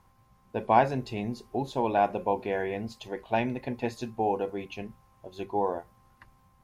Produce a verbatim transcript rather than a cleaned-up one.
The Byzantines also allowed the Bulgarians to reclaim the contested border region of Zagora.